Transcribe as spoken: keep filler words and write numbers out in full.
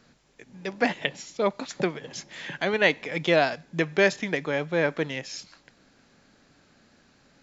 The best, of course the best. I mean like okay lah, the best thing that could ever happen is